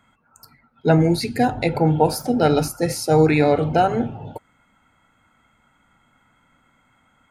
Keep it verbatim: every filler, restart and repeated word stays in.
La musica è composta dalla stessa O'Riordan.